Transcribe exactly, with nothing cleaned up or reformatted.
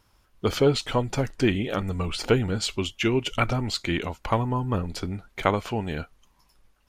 The first contactee and the most famous was George Adamski of Palomar Mountain, California.